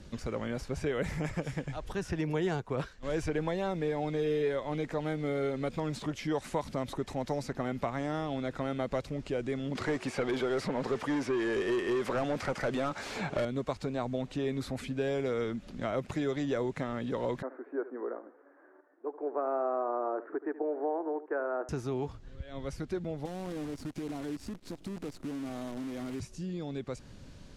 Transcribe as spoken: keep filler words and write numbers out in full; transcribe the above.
Donc ça devrait bien se passer, ouais. Après, c'est les moyens, quoi. Ouais, c'est les moyens, mais on est, on est quand même euh, maintenant une structure forte, hein, parce que trente ans, c'est quand même pas rien. On a quand même un patron qui a démontré qu'il savait gérer son entreprise et, et, et vraiment très très bien. Euh, nos partenaires banquiers nous sont fidèles. Euh, a priori, il y a aucun, il y aura aucun souci à ce niveau-là. Donc on va souhaiter bon vent donc à Cézo. Ouais, on va souhaiter bon vent et on va souhaiter la réussite surtout parce qu'on a, on est investi, on est pas